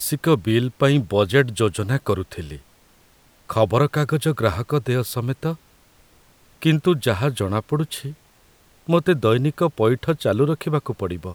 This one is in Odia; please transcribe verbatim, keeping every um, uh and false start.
ମାସିକ ବିଲ୍ ପାଇଁ ବଜେଟ୍ ଯୋଜନା କରୁଥିଲି, ଖବରକାଗଜ ଗ୍ରାହକ ଦେୟ ସମେତ, କିନ୍ତୁ ଯାହା ଜଣାପଡ଼ୁଛି, ମୋତେ ଦୈନିକ ପଇଠ ଚାଲୁ ରଖିବାକୁ ପଡ଼ିବ।